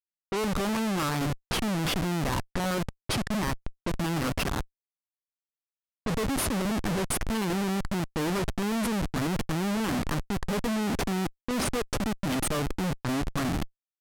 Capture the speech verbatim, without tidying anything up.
or go online to michigan dot gov to connect with MyNOTRA. The biggest event of its kind in the country returns in twenty twenty-one after COVID nineteen forced it to be canceled in twenty twenty.